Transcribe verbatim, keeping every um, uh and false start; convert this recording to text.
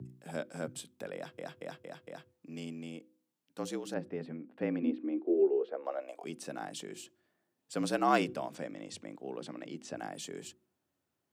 hö- höpsyttelijä. Ja, ja, ja, ja. Niin, niin tosi useasti esim. Feminismiin kuuluu semmoinen niin kuin itsenäisyys. Semmoisen aitoon feminismiin kuuluu semmoinen itsenäisyys.